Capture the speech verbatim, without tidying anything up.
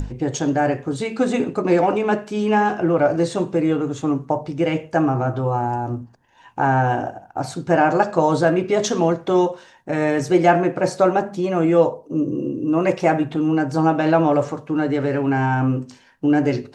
Mi piace andare così, così come ogni mattina. Allora, adesso è un periodo che sono un po' pigretta, ma vado a, a, a superare la cosa. Mi piace molto eh, svegliarmi presto al mattino. Io mh, non è che abito in una zona bella, ma ho la fortuna di avere una, una del-